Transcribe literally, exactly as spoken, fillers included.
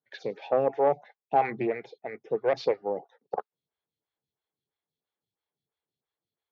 mix of hard rock, ambient and progressive rock.